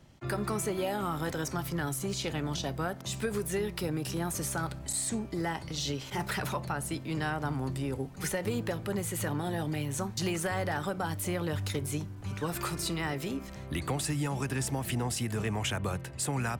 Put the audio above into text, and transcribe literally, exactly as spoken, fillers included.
Comme conseillère en redressement financier chez Raymond Chabot, je peux vous dire que mes clients se sentent soulagés après avoir passé une heure dans mon bureau. Vous savez, ils ne perdent pas nécessairement leur maison. Je les aide à rebâtir leur crédit. Ils doivent continuer à vivre. Les conseillers en redressement financier de Raymond Chabot sont là